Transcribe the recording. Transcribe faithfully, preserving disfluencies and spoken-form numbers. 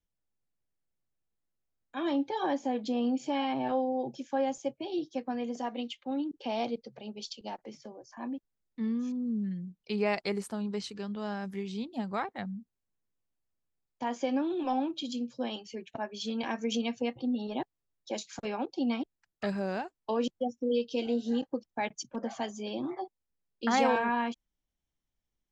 Ah, então, essa audiência é o que foi a C P I, que é quando eles abrem, tipo, um inquérito pra investigar a pessoa, sabe? Hum, e é- eles estão investigando a Virgínia agora? Tá sendo um monte de influencer, tipo, a Virgínia, a Virgínia foi a primeira, que acho que foi ontem, né? Aham. Hoje já foi aquele rico que participou da Fazenda, e Ah, eu, já